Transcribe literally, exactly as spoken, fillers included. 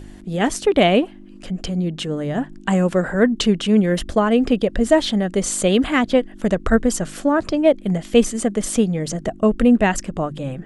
"Yesterday," continued Julia, "I overheard two juniors plotting to get possession of this same hatchet for the purpose of flaunting it in the faces of the seniors at the opening basketball game.